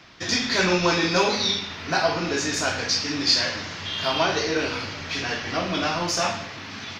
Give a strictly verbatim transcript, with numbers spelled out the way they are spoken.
dukkanin wani nau'i na abin da zai saka cikin nishaɗi, kama da irin fina-finanmu na Hausa